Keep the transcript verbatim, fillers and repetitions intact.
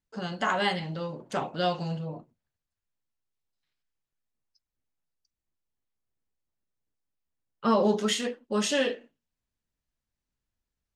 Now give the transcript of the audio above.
可能大半年都找不到工作。哦，我不是，我是